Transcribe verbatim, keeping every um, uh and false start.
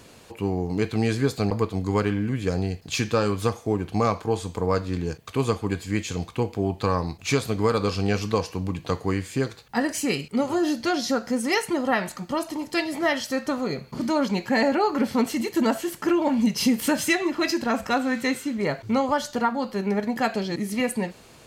Это мне известно, об этом говорили люди, они читают, заходят, мы опросы проводили, кто заходит вечером, кто по утрам. Честно говоря, даже не ожидал, что будет такой эффект. Алексей, ну вы же тоже человек известный в Раменском, просто никто не знает, что это вы. Художник, аэрограф, он сидит у нас и скромничает, совсем не хочет рассказывать о себе. Но ваша работа наверняка тоже известная.